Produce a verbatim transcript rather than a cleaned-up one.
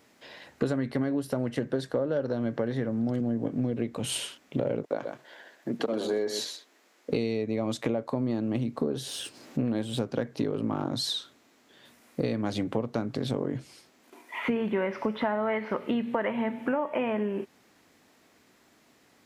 Pues a mí que me gusta mucho el pescado, la verdad me parecieron muy, muy, muy ricos, la verdad. Entonces, eh, digamos que la comida en México es uno de sus atractivos más, eh, más importantes, obvio. Sí, yo he escuchado eso. Y por ejemplo, el